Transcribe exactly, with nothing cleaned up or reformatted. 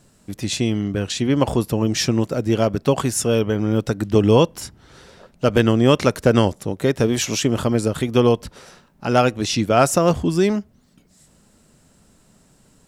תשעים, בערך שבעים אחוז, אתם רואים שונות אדירה בתוך ישראל, בין המדינות הגדולות, לבינוניות לקטנות, אוקיי? תל אביב שלושים וחמש זה הכי גדולות, עלה רק ב-שבעה עשר אחוזים.